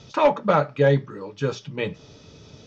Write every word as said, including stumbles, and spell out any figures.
Let's talk about Gabriel just a minute.